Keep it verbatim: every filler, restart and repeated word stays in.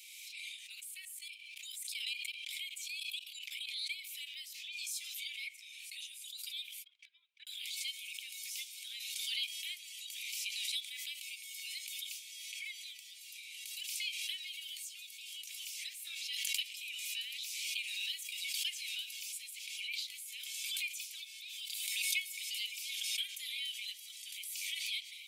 Donc ça c'est pour ce qui avait été prédit, y compris les fameuses munitions violettes que je vous recommande fortement de racheter dans le cas où quelqu'un voudrait vous troller à nouveau et ne viendrait pas vous les proposer pendant plus d'un mois. Côté amélioration, on retrouve le symbiote bactériophage et le masque du troisième homme, donc ça c'est pour les chasseurs. Pour les titans, on retrouve le casque de la lumière intérieure et la forteresse crânienne.